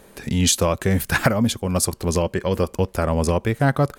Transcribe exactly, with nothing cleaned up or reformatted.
install könyvtáram, és akkor onnan szoktam az á pé, ott, ott tárom az á pé kákat,